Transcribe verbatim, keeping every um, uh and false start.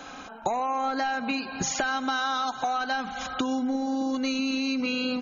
قال بئس ما خلفتموني من